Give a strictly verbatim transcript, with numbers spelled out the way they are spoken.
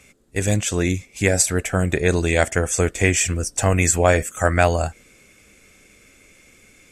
Eventually, he has to return to Italy after a flirtation with Tony's wife, Carmela.